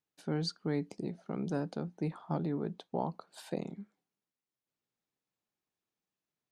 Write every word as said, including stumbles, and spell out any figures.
differs greatly from that of the Hollywood Walk of Fame.